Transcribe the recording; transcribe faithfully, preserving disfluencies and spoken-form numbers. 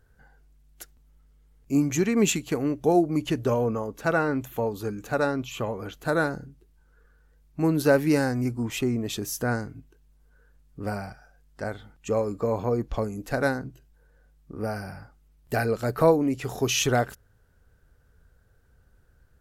اینجوری میشه که اون قومی که داناترند، فاضلترند، شاعرترند، منزوی‌اند، یه گوشه‌ای نشستند و در جایگاه‌های پایین‌ترند و دلقکانی که خوشرق